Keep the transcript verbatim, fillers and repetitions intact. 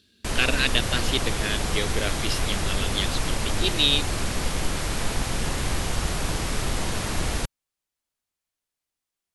Karena adaptasi dengan geografisnya Malang yang seperti ini,